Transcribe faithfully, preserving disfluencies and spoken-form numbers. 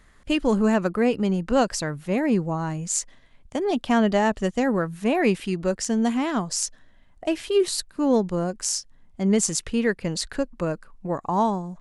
People who have a great many books are very wise. Then they counted up that there were very few books in the house. A few school books and Missus Peterkin's cookbook were all.